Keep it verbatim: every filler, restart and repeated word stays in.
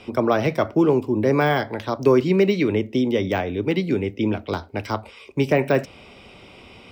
กำไรให้กับผู้ลงทุนได้มากนะครับโดยที่ไม่ได้อยู่ในธีมใหญ่ๆหรือไม่ได้อยู่ในธีมหลักๆนะครับมีการกระ